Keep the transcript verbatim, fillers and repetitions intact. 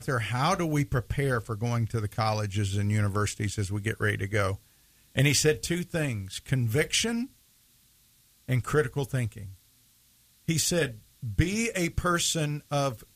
how do we prepare for going to the colleges and universities as we get ready to go? And he said two things, conviction and critical thinking. He said, be a person of